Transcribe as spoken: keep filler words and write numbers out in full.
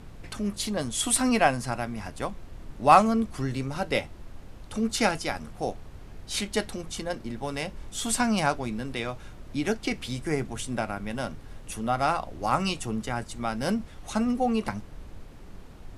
통치는 수상이라는 사람이 하죠. 왕은 군림하되 통치하지 않고 실제 통치는 일본의 수상이 하고 있는데요. 이렇게 비교해 보신다라면은 주나라 왕이 존재하지만은 환공이 당